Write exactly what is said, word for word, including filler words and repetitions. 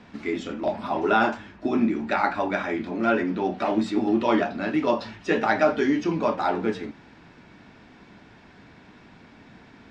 技術落後啦，官僚架構嘅系統啦，令到救少好多人啦。呢、這個即係大家對於中國大陸嘅情